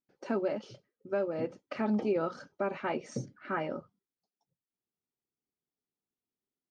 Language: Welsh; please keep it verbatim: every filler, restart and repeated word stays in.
Tywyll, fywyd, carnguwch, barhaus, haul.